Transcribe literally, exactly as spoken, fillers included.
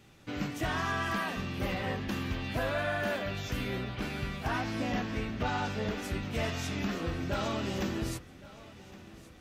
Time can't hurt you. I can't be bothered to get you alone in the